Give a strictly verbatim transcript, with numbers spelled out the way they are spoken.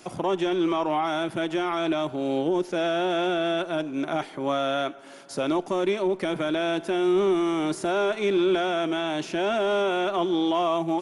أخرج المرعى فجعله غثاء أحوى سنقرئك فلا تنسى إلا ما شاء الله